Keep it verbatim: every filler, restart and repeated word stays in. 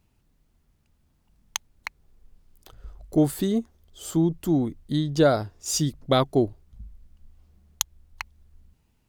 Kofi, sutu, ija, sik, bako.